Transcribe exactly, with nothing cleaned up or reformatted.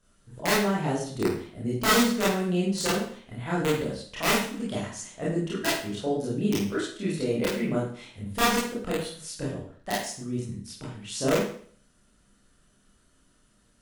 All I has to do, and the day's going in so, and how they does charge for the gas, and the directors holds a meeting first Tuesday in every month, and fills up the pipes with spittle. That's the reason it sputters so.